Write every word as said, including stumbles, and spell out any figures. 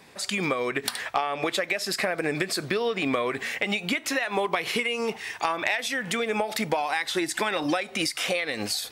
rescue mode, um, which I guess is kind of an invincibility mode, and you get to that mode by hitting, um, as you're doing the multi-ball, actually it's going to light these cannons